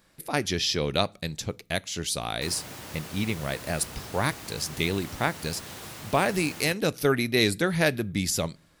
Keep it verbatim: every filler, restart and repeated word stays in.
If I just showed up and took exercise and eating right as practice, daily practice, by the end of thirty days, there had to be some